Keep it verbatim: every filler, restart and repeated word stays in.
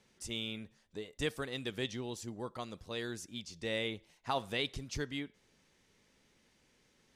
the different individuals who work on the players each day, how they contribute.